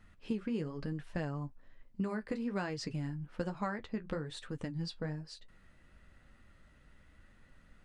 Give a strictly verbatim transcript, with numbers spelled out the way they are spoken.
He reeled and fell, nor could he rise again, for the heart had burst within his breast.